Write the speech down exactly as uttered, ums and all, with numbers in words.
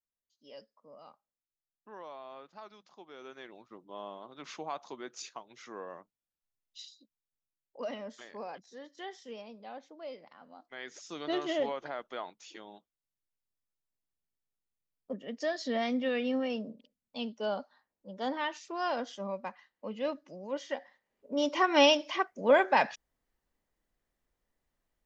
铁哥，是吧？他就特别的那种什么，他就说话特别强势，我跟你每说，这这誓言你知道是为啥吗？每次跟他说就是他也不想听。我觉得真实原因就是因为你那个你跟他说的时候吧，我觉得不是你他没他不是把